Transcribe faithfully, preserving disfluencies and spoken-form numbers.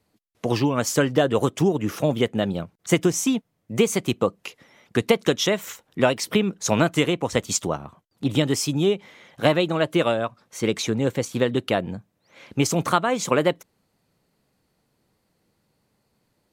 pour jouer un soldat de retour du front vietnamien. C'est aussi, dès cette époque, que Ted Kotcheff leur exprime son intérêt pour cette histoire. Il vient de signer « Réveil dans la terreur », sélectionné au Festival de Cannes. Mais son travail sur l'adaptation